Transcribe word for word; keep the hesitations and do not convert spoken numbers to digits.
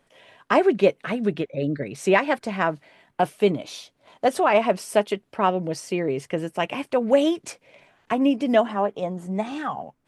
I would get I would get angry. See, I have to have a finish. That's why I have such a problem with series because it's like I have to wait. I need to know how it ends now.